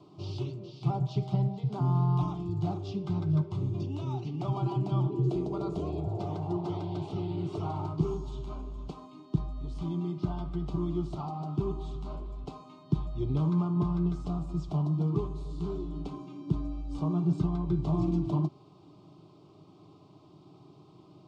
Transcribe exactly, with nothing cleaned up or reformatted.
But you can deny that you got no clue. You know what I know, you see what I see. Everywhere you see me salute. You see me driving through, you salute. You know my money source is from the roots. Son of the soul be born from